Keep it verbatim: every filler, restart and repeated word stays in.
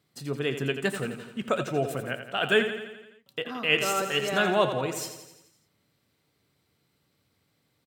to your video to look different, you put a dwarf in it. That'll do. It, oh, it's God, it's yeah. no war, boys.